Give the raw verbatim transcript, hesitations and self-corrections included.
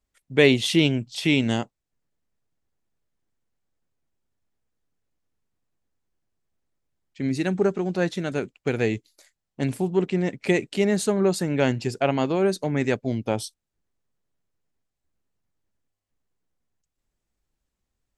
Beijing, China. Si me hicieran pura pregunta de China, te perdéis. En fútbol, ¿quién qué, ¿quiénes son los enganches? ¿Armadores o mediapuntas?